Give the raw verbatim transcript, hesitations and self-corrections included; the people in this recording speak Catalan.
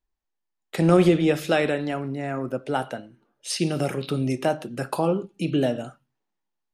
Que no hi havia flaire nyeu-nyeu de plàtan, sinó de rotunditat de col i bleda.